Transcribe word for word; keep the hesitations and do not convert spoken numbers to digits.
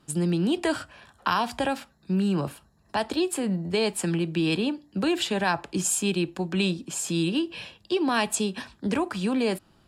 знаменитых авторов мимов. Патриций Децим Либерий, бывший раб из Сирии Публий Сирий и Матий, друг Юлия